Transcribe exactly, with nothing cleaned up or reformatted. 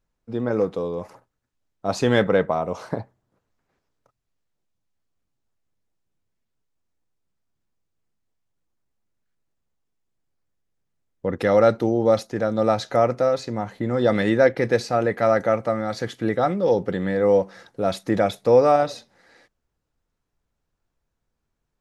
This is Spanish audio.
Dímelo todo. Así me preparo. Porque ahora tú vas tirando las cartas, imagino, y a medida que te sale cada carta me vas explicando, o primero las tiras todas.